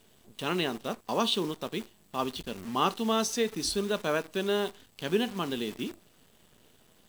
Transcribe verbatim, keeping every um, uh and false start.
ජනන යන්ත්‍රත් අවශ්‍ය වුණොත් අපි පාවිච්චි කරනවා. මාර්තු මාසයේ තිස් වෙනිදා පැවැත්වෙන කැබිනට් මණ්ඩලයේදී